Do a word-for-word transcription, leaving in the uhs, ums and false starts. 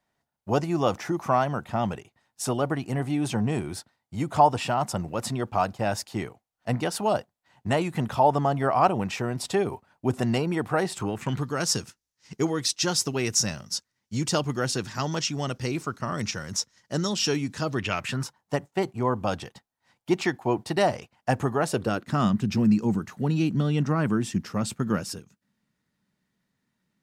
Whether you love true crime or comedy, celebrity interviews or news, you call the shots on what's in your podcast queue. And guess what? Now you can call them on your auto insurance too with the Name Your Price tool from Progressive. It works just the way it sounds. You tell Progressive how much you want to pay for car insurance, and they'll show you coverage options that fit your budget. Get your quote today at Progressive dot com to join the over twenty-eight million drivers who trust Progressive.